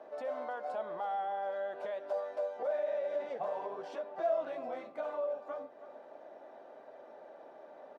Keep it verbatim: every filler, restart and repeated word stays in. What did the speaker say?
Timber to market, way ho, shipbuilding we go from